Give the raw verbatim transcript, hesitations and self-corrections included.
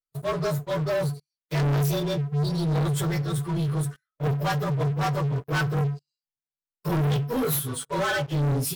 por dos por dos que almacene mínimo ocho metros cúbicos por cuatro por cuatro por cuatro con recursos, o para que el municipio